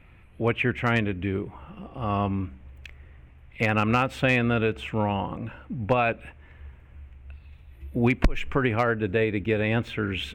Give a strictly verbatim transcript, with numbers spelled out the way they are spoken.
what you're trying to do. Um, and I'm not saying that it's wrong, but we pushed pretty hard today to get answers